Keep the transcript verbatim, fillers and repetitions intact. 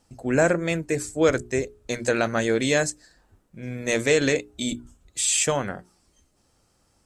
particularmente fuerte entre las mayorías Ndebele y Shona.